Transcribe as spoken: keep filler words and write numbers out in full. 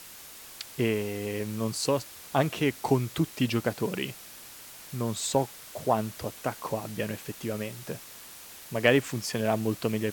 e non so, anche con tutti i giocatori, non so quanto attacco abbiano effettivamente. Magari funzionerà molto meglio